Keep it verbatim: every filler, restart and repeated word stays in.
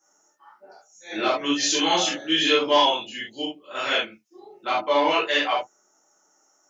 L'applaudissement sur plusieurs bancs du groupe R E M. La parole est à